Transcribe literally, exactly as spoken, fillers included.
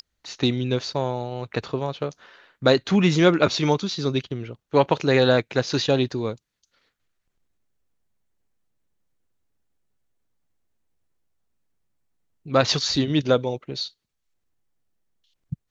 C'était mille neuf cent quatre-vingts, tu vois. Bah, tous les immeubles, absolument tous, ils ont des clims, genre. Peu importe la, la classe sociale et tout, ouais. Bah, surtout c'est humide là-bas en plus.